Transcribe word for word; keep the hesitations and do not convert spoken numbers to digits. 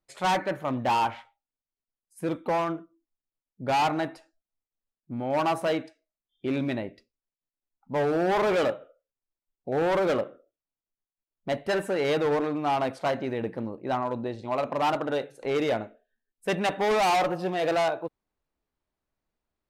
extracted from dash zircon, garnet, monazite, ilmenite. Ore ore metals ഏത് ഓറിൽ നിന്നാണ് extract ചെയ്ത് എടുക്കുന്നത് ഇതാണ് അവിടെ ഉദ്ദേശിക്കുന്നത്. വളരെ പ്രധാനപ്പെട്ട ഒരു ഏരിയ ആണ്. സെറ്റിന് എപ്പോഴും ആവർത്തിച്ച് മേഖല